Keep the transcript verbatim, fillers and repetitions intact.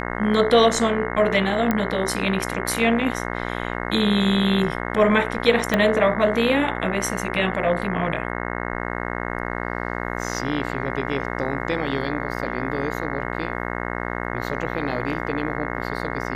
no todos son ordenados, no todos siguen instrucciones y por más que quieras tener el trabajo al día, a veces se quedan para última hora. Sí, fíjate que es todo un tema. Yo vengo saliendo de eso porque nosotros en abril tenemos un proceso que se